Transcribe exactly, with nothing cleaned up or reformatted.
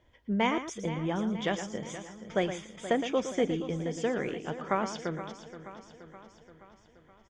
Maps in Young Justice place Central City in Missouri across from